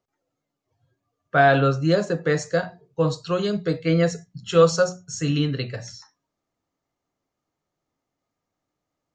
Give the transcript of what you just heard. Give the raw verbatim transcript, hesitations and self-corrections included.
Para los días de pesca, construyen pequeñas chozas cilíndricas.